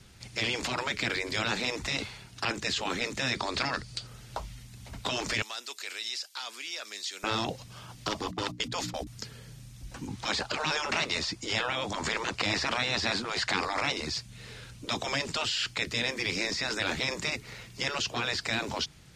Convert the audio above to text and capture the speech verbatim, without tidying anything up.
el informe que rindió la gente ante su agente de control, confirmando que Reyes habría mencionado a Papá Pitufo. Pues habla de un Reyes, y él luego confirma que ese Reyes es Luis Carlos Reyes. Documentos que tienen diligencias de la gente y en los cuales quedan cosas